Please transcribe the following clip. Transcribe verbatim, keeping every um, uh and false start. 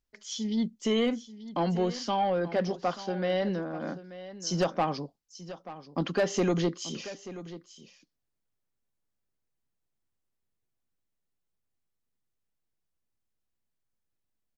activité en bossant euh, quatre jours par semaine, euh, six heures par jour. six heures par jour. En tout cas, c'est l'objectif. En tout cas, c'est l'objectif.